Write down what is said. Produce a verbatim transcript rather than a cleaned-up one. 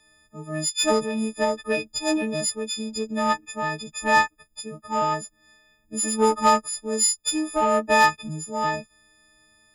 The rest children he felt great tenderness which he did not try to track too hard. Mrs. Wilcox was too far back in his life.